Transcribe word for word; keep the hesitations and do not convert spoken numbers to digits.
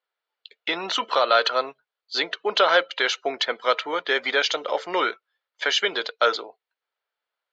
In Supraleitern sinkt unterhalb der Sprungtemperatur der Widerstand auf Null, verschwindet also.